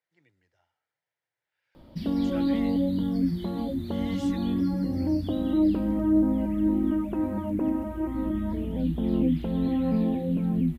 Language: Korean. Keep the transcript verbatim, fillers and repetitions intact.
입니다.